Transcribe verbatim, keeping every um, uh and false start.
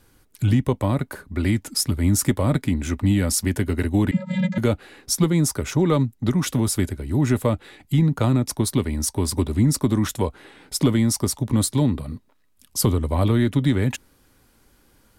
Lipa park, Bled slovenski park in župnija svetega Gregorija Velikega, Slovenska šola, Društvo svetega Jožefa in Kanadsko-slovensko zgodovinsko društvo, Slovenska skupnost London. Sodelovalo je tudi več